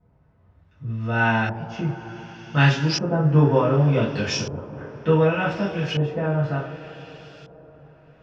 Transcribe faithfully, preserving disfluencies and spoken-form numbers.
و هیچی، مجبور شدم دوباره اون یادداشت رو بخونم. دوباره رفتم رفرش کردم، مثلا